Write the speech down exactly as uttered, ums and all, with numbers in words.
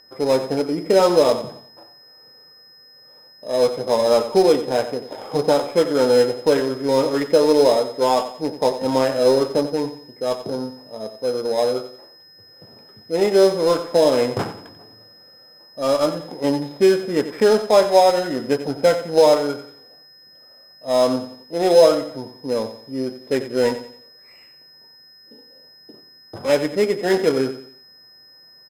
like that, but you can have um, uh, what's it called, uh, Kool-Aid packets without sugar in there, the flavors you want, or you get a little uh, drops, it's called M I O or something, it drops in uh, flavored water. Any of those work fine. Uh, I'm just, and just do this for your purified water, your disinfected water, um, any water you can, you know, use to take a drink. Now, if you take a drink of it,